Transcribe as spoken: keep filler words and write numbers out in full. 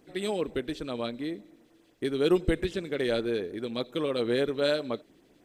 ஒரு பெட்டிஷனை வாங்கி இது வெறும் பெட்டிஷன் கிடையாது, இது மக்களோட வேர்வை, மக்